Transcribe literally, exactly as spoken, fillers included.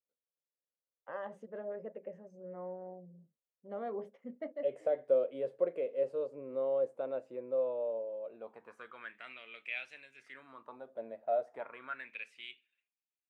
Ah, sí, pero fíjate que esas no, no me gustan. Exacto, y es porque esos no están haciendo lo que te estoy comentando. Lo que hacen es decir un montón de pendejadas que riman entre sí